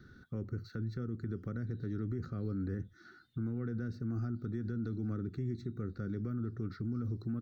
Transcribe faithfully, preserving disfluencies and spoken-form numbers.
او په اقتصادي چارو کې د پراخې تجربې خاوند دی. نوموړی داسې مهال په دې دنده ګمارل کېږي چې پر طالبانو د ټول شموله حکومت